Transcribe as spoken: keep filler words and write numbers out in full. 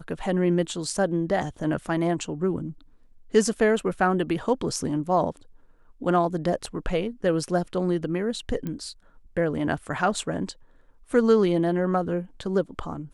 of Henry Mitchell's sudden death and of financial ruin. His affairs were found to be hopelessly involved. When all the debts were paid, there was left only the merest pittance, barely enough for house rent, for Lillian and her mother to live upon.